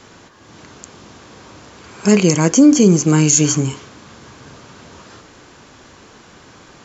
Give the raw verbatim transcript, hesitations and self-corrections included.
валера один день из моей жизни